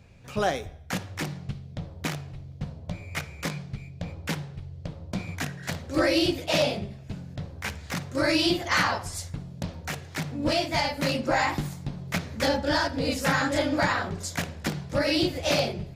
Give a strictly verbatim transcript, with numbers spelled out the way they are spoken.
play. Breathe in, breathe out. With every breath, the blood moves round and round. Breathe in.